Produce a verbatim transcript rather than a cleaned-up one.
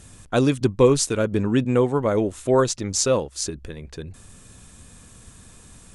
"I live to boast that I've been ridden over by Old Forrest himself," said Pennington.